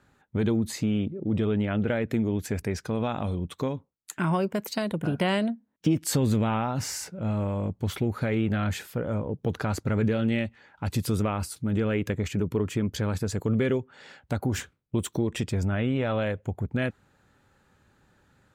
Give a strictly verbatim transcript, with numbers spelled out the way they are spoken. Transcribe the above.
vedoucí udělení underwritingu Lucie Stejskalová. Ahoj, Lucko. Ahoj, Petře, dobrý den. Ti, co z vás uh, poslouchají náš uh, podcast pravidelně a ti, co z vás to nedělají, tak ještě doporučím, přihlašte se k odběru. Tak už Lucku určitě znají, ale pokud ne,